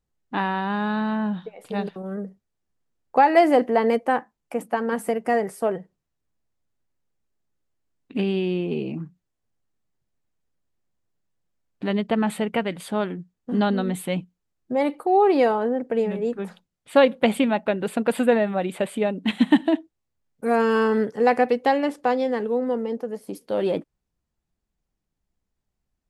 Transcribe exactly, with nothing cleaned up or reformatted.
Ah, Viene claro. siendo un- ¿Cuál es el planeta que está más cerca del Sol? Y planeta más cerca del Sol. No, no me Ujú. sé. Mercurio, es el primerito. Mercurio. Soy pésima cuando son cosas de memorización. Am, la capital de España en algún momento de su historia.